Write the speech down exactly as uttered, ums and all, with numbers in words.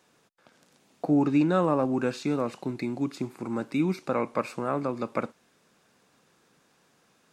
Coordina l'elaboració dels continguts informatius per al personal del Departament.